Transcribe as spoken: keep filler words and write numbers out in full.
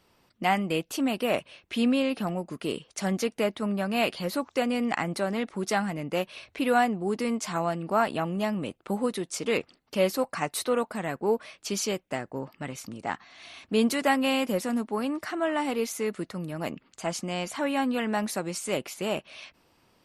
난 내 팀에게 비밀 경호국이 전직 대통령의 계속되는 안전을 보장하는 데 필요한 모든 자원과 역량 및 보호 조치를 계속 갖추도록 하라고 지시했다고 말했습니다. 민주당의 대선 후보인 카멀라 해리스 부통령은 자신의 사회연 열망 서비스 X에